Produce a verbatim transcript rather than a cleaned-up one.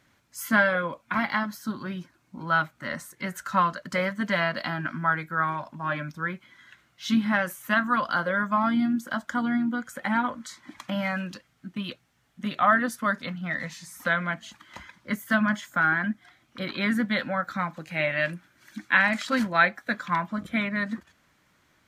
So I absolutely love this. It's called Day of the Dead and Mardi Gras Volume three. She has several other volumes of coloring books out, and the the artist work in here is just so much, it's so much fun. It is a bit more complicated. I actually like the complicated